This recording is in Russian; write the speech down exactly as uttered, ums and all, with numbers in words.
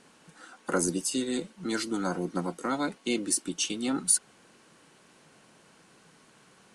развития международного права и обеспечением